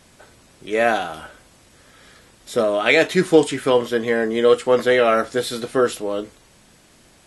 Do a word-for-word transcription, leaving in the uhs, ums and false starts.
Yeah. So I got two Fulci films in here, and you know which ones they are. This is the first one.